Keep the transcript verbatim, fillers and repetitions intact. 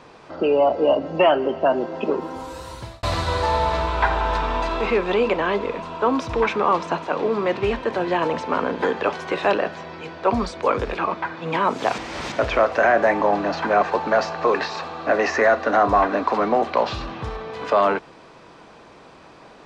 Det är väldigt, väldigt grovt. Huvudregeln är ju, de spår som är avsatta omedvetet av gärningsmannen vid brottstillfället, det är de spår vi vill ha, inga andra. Jag tror att det här är den gången som vi har fått mest puls, när vi ser att den här mannen kommer emot oss. För